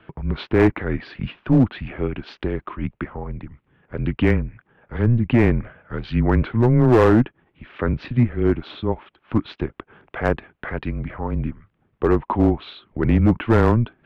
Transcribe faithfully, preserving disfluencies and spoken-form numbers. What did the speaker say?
On the staircase he thought he heard a stair creak behind him, and again and again as he went along the road he fancied he heard a soft footstep pad padding behind him. But of course when he looked round